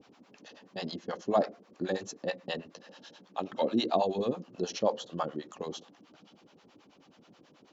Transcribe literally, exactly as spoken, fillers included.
And if your flight lands at an ungodly hour, the shops might be closed.